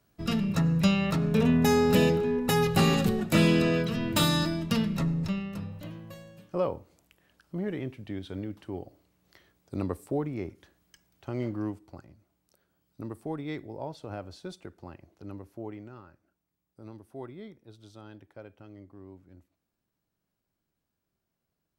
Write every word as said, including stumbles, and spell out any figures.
Hello, I'm here to introduce a new tool, the number forty-eight tongue and groove plane. Number forty-eight will also have a sister plane, the number forty-nine. The number forty-eight is designed to cut a tongue and groove in